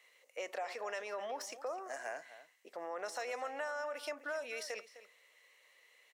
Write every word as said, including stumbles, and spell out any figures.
eh, trabajé con un amigo músico. Ajá. Y como no sabíamos nada, por ejemplo, yo hice el